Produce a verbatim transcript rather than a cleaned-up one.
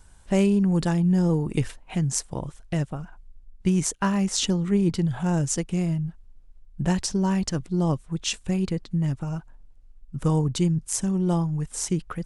Fain would I know if henceforth ever these eyes shall read in hers again that light of love which faded never, though dimmed so long with secret